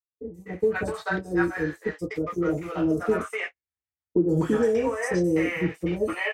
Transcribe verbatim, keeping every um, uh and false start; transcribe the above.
una cosa que se llama el chico terapia analgésica, cuyo objetivo es eh, disponer